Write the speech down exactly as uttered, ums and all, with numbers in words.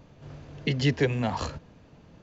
иди ты нах